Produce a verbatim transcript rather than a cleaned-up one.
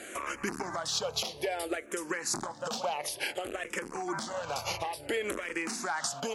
before I shut you down like the rest of the wax. Unlike an old burner, I've been writing tracks.